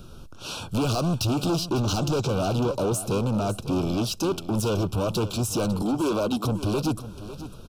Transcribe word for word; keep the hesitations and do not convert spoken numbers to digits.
Wir haben täglich im Handwerkerradio aus Dänemark berichtet. Unser Reporter Christian Grube war die komplette